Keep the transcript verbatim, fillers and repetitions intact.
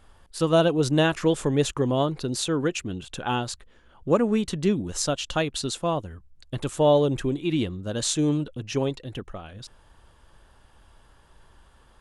so that it was natural for Miss Grammont and Sir Richmond to ask, "What are we to do with such types as father?" and to fall into an idiom that assumed a joint enterprise.